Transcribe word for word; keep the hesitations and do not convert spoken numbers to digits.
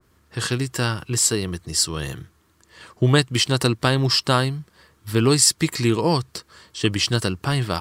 החליטה לסיים את נישואיהם. הוא מת בשנת אלפיים ושתיים, ולא הספיק לראות שבשנת אלפיים ואחת